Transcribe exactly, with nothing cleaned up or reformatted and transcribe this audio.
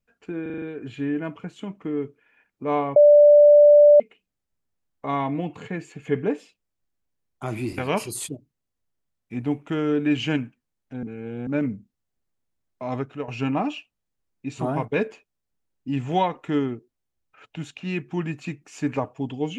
euh, j'ai l'impression que la a montré ses faiblesses, Ah ses oui, c'est erreurs, sûr. et donc euh, les jeunes, euh, même avec leur jeune âge, ils sont pas Ouais. bêtes. Ils voient que tout ce qui est politique, c'est de la poudre aux yeux.